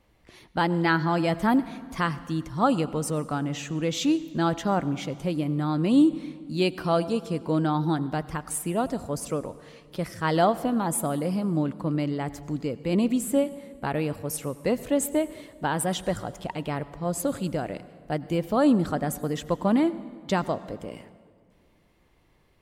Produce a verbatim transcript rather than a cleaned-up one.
و نهایتاً تهدیدهای بزرگان شورشی ناچار میشه طی نامه‌ای یکایک گناهان و تقصیرات خسرو رو که خلاف مصالح ملک و ملت بوده بنویسه، برای خسرو بفرسته و ازش بخواد که اگر پاسخی داره و دفاعی میخواد از خودش بکنه جواب بده.